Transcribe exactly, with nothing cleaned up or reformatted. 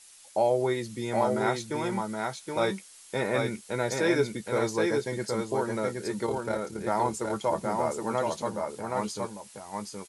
always be in my masculine, my masculine, like, and and, like, and I say and, this because I like I think it's important like, that it goes back to the balance that we're talking about. That we're not just talking about. We're not just talking about balance.